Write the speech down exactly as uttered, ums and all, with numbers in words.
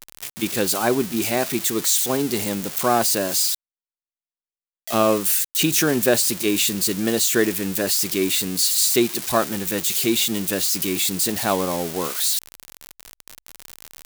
because I would be happy to explain to him the process of teacher investigations, administrative investigations, State Department of Education investigations, and how it all works.